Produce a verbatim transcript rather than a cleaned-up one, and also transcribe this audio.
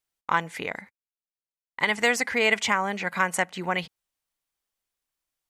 on fear. And if there's a creative challenge or concept you want to